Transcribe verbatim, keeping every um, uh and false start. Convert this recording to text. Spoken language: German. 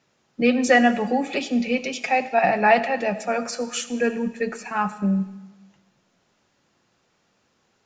Neben seiner beruflichen Tätigkeit war er Leiter der Volkshochschule Ludwigshafen.